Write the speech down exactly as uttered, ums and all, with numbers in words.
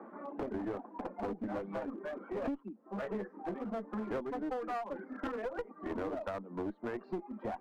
There you go. Like nice. Yeah. Right here. This is like three, yeah, four dollars. Really? You know the sound the moose makes?